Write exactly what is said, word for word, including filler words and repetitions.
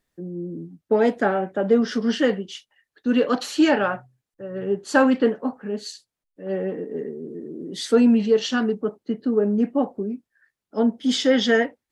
poeta Tadeusz Różewicz, który otwiera cały ten okres swoimi wierszami pod tytułem Niepokój. On pisze, że